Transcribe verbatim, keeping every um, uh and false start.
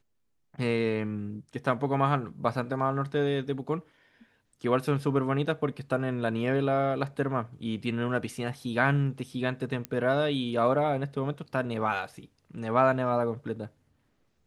em, que está un poco más, al- bastante más al norte de, de Pucón, que igual son súper bonitas porque están en la nieve la- las termas y tienen una piscina gigante, gigante temperada y ahora en este momento está nevada, sí, nevada, nevada completa.